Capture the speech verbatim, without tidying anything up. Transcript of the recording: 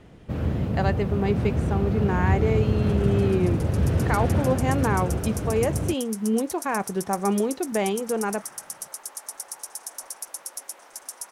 Ela teve uma infecção urinária e cálculo renal. E foi assim, muito rápido. Tava muito bem, do nada